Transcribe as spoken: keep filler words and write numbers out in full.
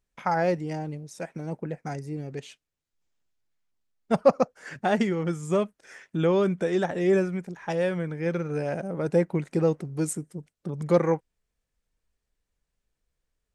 عادي يعني، بس احنا ناكل اللي احنا عايزينه يا باشا. ايوه بالظبط. اللي هو انت ايه الح- ايه لازمة الحياة من غير آه، ما تاكل كده وتتبسط وت- وتجرب.